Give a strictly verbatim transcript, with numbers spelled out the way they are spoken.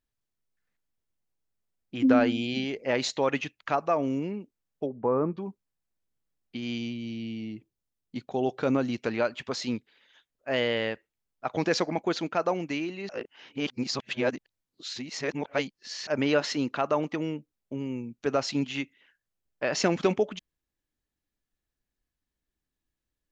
E Hum. daí é a história de cada um roubando e, e colocando ali, tá ligado? Tipo assim, é, acontece alguma coisa com cada um deles, e isso é meio assim, cada um tem um, um pedacinho de. É, assim, tem um pouco de